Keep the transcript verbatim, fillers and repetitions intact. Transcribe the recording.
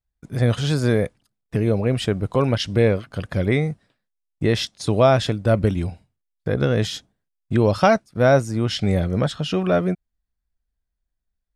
אני חושב שזה, תראי, אומרים שבכל משבר כלכלי, יש צורה של W, בסדר? יש U אחת, ואז U שנייה, ומה שחשוב להבין,